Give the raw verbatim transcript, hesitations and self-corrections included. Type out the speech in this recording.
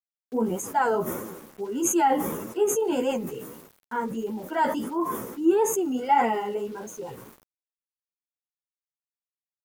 Un Estado policial es inherente, antidemocrático y es similar a la ley marcial.